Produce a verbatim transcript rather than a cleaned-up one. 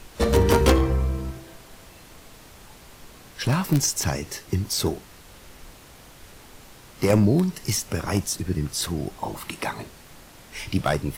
Schlafenszeit im Zoo. Der Mond ist bereits über dem Zoo aufgegangen. Die beiden